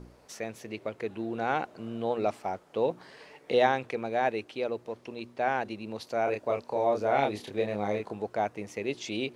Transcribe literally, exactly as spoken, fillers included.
Senza di qualcheduna non l'ha fatto, e anche magari chi ha l'opportunità di dimostrare qualcosa, visto che viene magari convocato in Serie C,